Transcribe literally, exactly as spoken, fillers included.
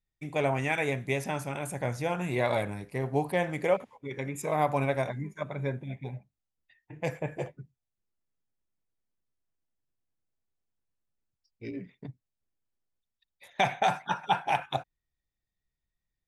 cinco de la mañana y empiezan a sonar esas canciones y ya bueno, hay que busquen el micrófono porque aquí se van a poner acá, aquí se va a presentar acá. Sí.